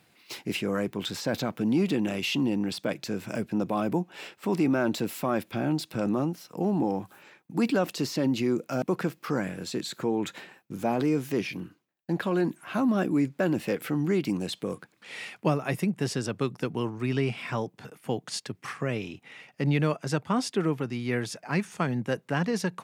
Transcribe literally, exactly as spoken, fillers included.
If you're able to set up a new donation in respect of Open the Bible for the amount of five pounds per month or more, we'd love to send you a book of prayers. It's called Valley of Vision. And Colin, how might we benefit from reading this book? Well, I think this is a book that will really help folks to pray. And, you know, as a pastor over the years, I've found that that is a